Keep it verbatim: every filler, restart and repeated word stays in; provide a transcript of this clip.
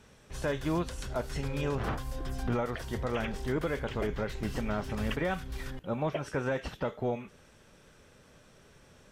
Союз оценил белорусские парламентские выборы, которые прошли семнадцатого ноября, можно сказать, в таком